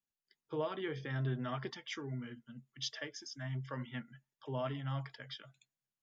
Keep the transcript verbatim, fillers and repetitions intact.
Palladio founded an architectural movement which takes its name from him, Palladian architecture.